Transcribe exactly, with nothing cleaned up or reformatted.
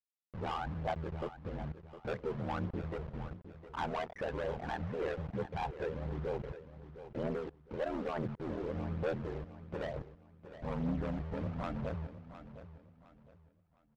John chapter sixteen, verses one through six. I'm Wes Treadway, and I'm here with Pastor Andy Goldberg. Andy, what are we going to see in these verses today? Well, you're going to see the concept.